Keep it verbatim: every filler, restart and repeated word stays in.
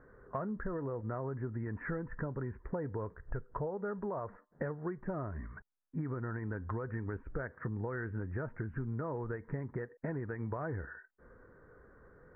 Unparalleled knowledge of the insurance company's playbook to call their bluff every time, even earning the grudging respect from lawyers and adjusters who know they can't get anything by her.